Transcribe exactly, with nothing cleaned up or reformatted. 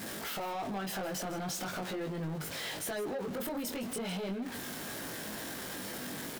for my fellow southerner stuck up here in the north. So well, before we speak to him,